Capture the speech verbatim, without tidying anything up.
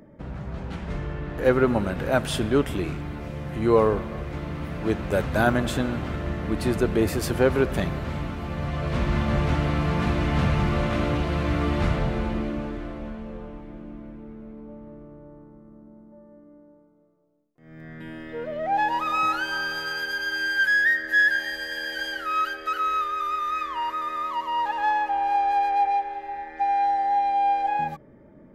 Every moment, absolutely, you are with that dimension which is the basis of everything.